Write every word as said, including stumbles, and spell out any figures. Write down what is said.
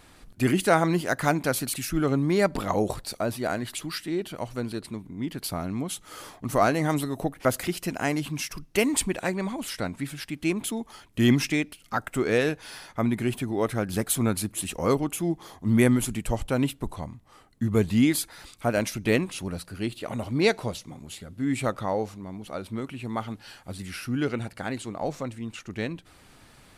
Die Richter haben nicht erkannt, dass jetzt die Schülerin mehr braucht, als ihr eigentlich zusteht, auch wenn sie jetzt eine Miete zahlen muss. Und vor allen Dingen haben sie geguckt, was kriegt denn eigentlich ein Student mit eigenem Hausstand? Wie viel steht dem zu? Dem steht aktuell, haben die Gerichte geurteilt, sechshundertsiebzig Euro zu und mehr müsse die Tochter nicht bekommen. Überdies hat ein Student, so das Gericht, ja auch noch mehr Kosten. Man muss ja Bücher kaufen, man muss alles Mögliche machen. Also die Schülerin hat gar nicht so einen Aufwand wie ein Student.